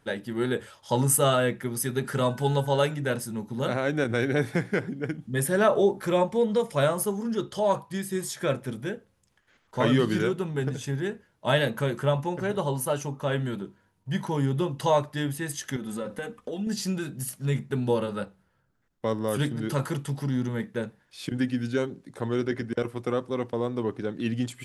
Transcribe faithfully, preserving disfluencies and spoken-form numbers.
Belki böyle halı saha ayakkabısı ya da kramponla falan gidersin okula. Aynen aynen. Aynen. Mesela o krampon da fayansa vurunca tak diye ses çıkartırdı. Ka bir Kayıyor bir de. giriyordum ben içeri. Aynen kay- krampon kayıyordu, halı saha çok kaymıyordu. Bir koyuyordum tak diye bir ses çıkıyordu zaten. Onun için de disipline gittim bu arada. Vallahi Sürekli şimdi takır tukur yürümekten. şimdi gideceğim kameradaki diğer fotoğraflara falan da bakacağım. İlginç bir